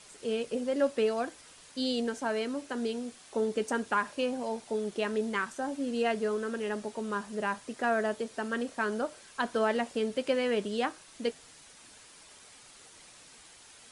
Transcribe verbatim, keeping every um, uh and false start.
eh, es de lo peor y no sabemos también con qué chantajes o con qué amenazas, diría yo, de una manera un poco más drástica, ¿verdad? Te está manejando a toda la gente que debería de